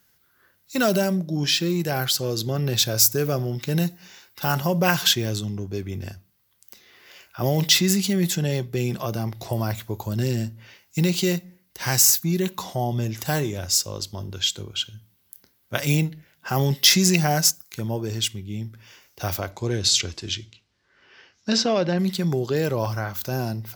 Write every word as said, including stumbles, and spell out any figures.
این آدم گوشه‌ای در سازمان نشسته و ممکنه تنها بخشی از اون رو ببینه. اما اون چیزی که میتونه به این آدم کمک بکنه اینه که تصویر کاملتری از سازمان داشته باشه. و این همون چیزی هست که ما بهش میگیم تفکر استراتژیک. مثل آدمی که موقع راه رفتن